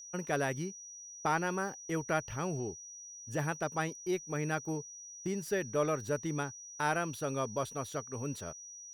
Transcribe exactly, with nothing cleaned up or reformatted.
का लागि, पानामा एउटा ठाउँ हो जहाँ तपाईँ एक महिनाको तिन सय डलर जतिमा आरामसँग बस्न सक्नुहुन्छ।